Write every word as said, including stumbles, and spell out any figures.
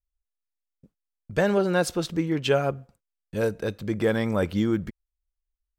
Ben, wasn't that supposed to be your job at, at the beginning? Like you would be